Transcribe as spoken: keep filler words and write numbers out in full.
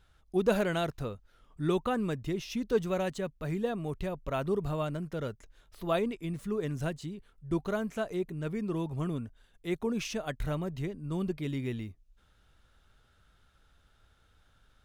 उदाहरणार्थ, लोकांमध्ये शीतज्वराच्या पहिल्या मोठ्या प्रादुर्भावानंतरच स्वाइन इन्फ्लूएंझाची डुकरांचा एक नवीन रोग म्हणून एकोणीसशे अठरा मध्ये नोंद केली गेली.